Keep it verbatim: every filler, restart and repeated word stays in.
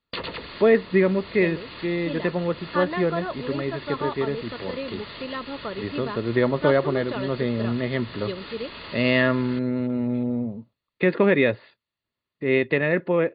Pues digamos que es que yo te pongo situaciones y tú me dices qué prefieres y por qué. ¿Listo? Entonces digamos que voy a poner, no sé, un ejemplo. Eh, ¿Qué escogerías? Eh, ¿Tener el poder,